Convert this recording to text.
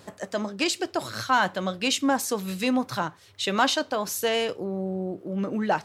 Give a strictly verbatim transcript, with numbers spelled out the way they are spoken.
אתה מרגיש בתוכך, אתה מרגיש מהסובבים אותך, שמה שאתה עושה הוא, הוא מעולת.